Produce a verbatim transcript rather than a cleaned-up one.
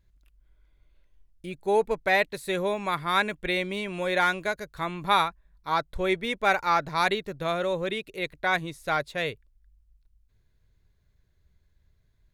इकोप पैट सेहो महान प्रेमी मोइराङ्गक खम्भा आ थोइबी पर आधारित धरोहरिक एकटा हिस्सा छै।